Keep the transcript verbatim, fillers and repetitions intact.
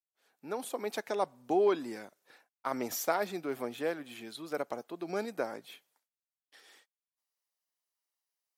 Não somente aquela bolha. A mensagem do Evangelho de Jesus era para toda a humanidade.